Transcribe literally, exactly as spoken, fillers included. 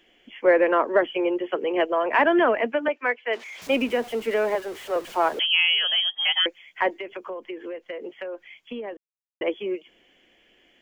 where they're not rushing into something headlong. I don't know. But like Mark said, maybe Justin Trudeau hasn't smoked pot, had difficulties with it, and so he has a huge